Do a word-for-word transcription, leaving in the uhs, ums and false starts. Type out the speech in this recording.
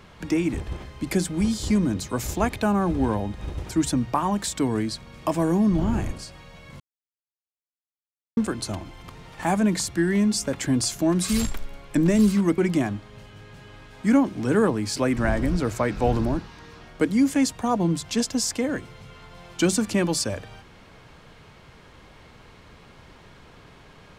dated because we humans reflect on our world through symbolic stories of our own lives. Comfort zone. Have an experience that transforms you, and then you do it again. You don't literally slay dragons or fight Voldemort, but you face problems just as scary. Joseph Campbell said,